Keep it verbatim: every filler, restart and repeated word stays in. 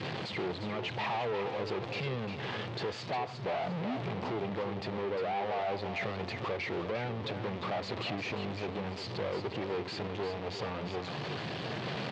as much power as it can to stop that, including going to NATO allies and trying to pressure them to bring prosecutions against uh, WikiLeaks and Julian Assange.